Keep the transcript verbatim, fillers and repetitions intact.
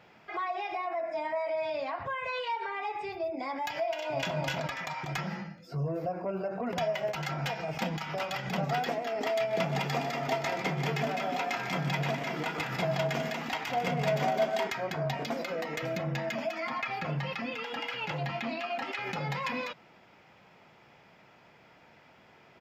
மயக வச்சவரே அப்படியே மலைச்சு நின்னவரே சூழ கொள்ளக்குள்ள